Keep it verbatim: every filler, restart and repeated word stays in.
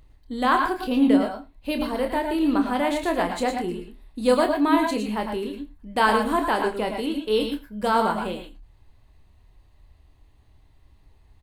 लाखखिंड हे भारतातील महाराष्ट्र राज्यातील यवतमाळ जिल्ह्यातील दारव्हा तालुक्यातील एक गाव आहे.